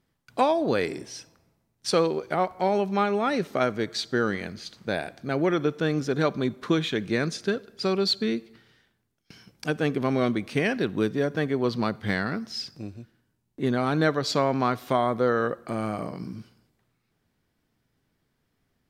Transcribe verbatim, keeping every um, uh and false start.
Always. So all of my life I've experienced that. Now, what are the things that help me push against it, so to speak? I think if I'm going to be candid with you, I think it was my parents. Mm-hmm. You know, I never saw my father um,